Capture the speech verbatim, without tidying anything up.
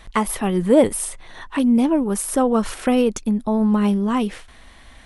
As for this, I never was so afraid in all my life.